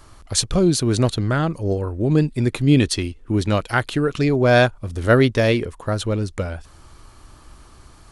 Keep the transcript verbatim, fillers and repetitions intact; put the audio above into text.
I suppose there was not a man or a woman in the community who was not accurately aware of the very day of Crasweller's birth.